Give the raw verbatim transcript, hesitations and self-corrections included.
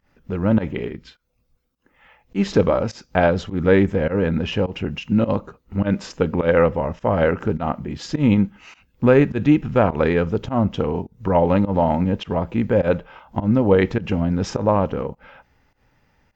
THE RENEGADES East of us, as we lay there in the sheltered nook whence the glare of our fire could not be seen, lay the deep valley of the Tonto, brawling along its rocky bed on the way to join the Salado.